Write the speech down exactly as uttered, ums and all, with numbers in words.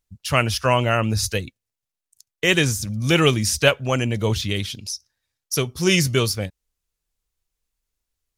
trying to strong arm the state. It is literally step one in negotiations. So please, Bills fans,